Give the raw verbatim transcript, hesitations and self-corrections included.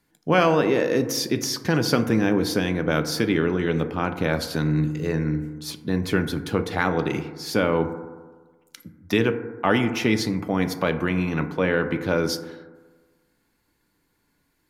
Well, yeah, it's it's kind of something I was saying about City earlier in the podcast, and in in terms of totality. So, did a, are you chasing points by bringing in a player because